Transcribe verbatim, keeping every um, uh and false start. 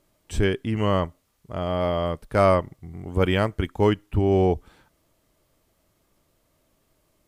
че има а, така вариант, при който